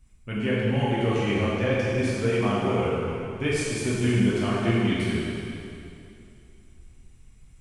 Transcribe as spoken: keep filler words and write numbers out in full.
And yet more because ye have dared to disobey my word. This is the doom that I doom you to.